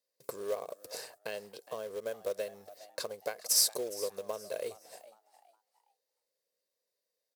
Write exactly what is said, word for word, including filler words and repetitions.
grew up, and I remember then coming back to school on the Monday